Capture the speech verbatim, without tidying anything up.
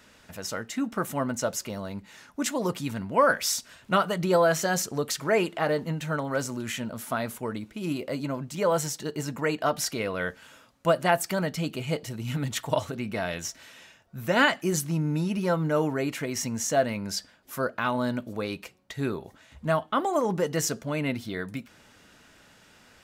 F S R two performance upscaling, which will look even worse. Not that D L S S looks great at an internal resolution of five forty p. You know, D L S S is a great upscaler, but that's gonna take a hit to the image quality, guys. That is the medium no ray tracing settings for Alan Wake two. Now, I'm a little bit disappointed here because